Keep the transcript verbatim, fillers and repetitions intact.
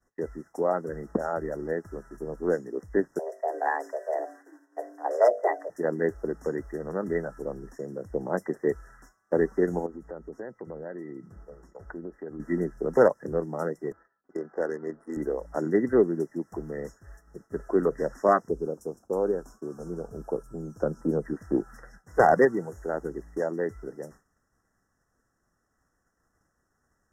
sia su squadra in Italia, all'estero, non ci sono problemi. Lo stesso sia all'estero e parecchio che non allena, però mi sembra, insomma, anche se stare fermo così tanto tempo magari non credo sia lui sinistro, però è normale che entrare nel giro. Allegri lo vedo più come, per quello che ha fatto, per la sua storia, secondo me un, un tantino più su. Sarri ha dimostrato che sia all'estero che anche